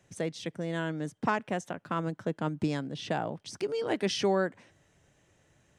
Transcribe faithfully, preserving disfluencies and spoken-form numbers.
website, strictly anonymous podcast dot com, and click on Be on the Show. Just give me like a short